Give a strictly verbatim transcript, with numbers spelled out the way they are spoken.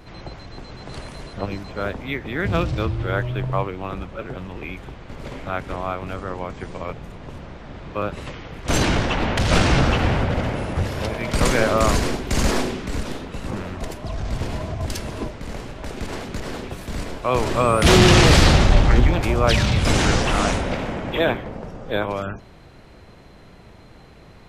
Don't even try. Your, your no scopes are actually probably one of the better in the league. Not gonna lie, whenever I watch your V O D. But I think, okay, um Oh, uh are you and Eli team? Yeah. Yeah. Oh, uh,